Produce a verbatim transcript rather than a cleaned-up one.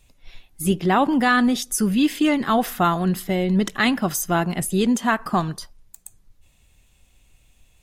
Sie glauben gar nicht, zu wie vielen Auffahrunfällen mit Einkaufswagen es jeden Tag kommt.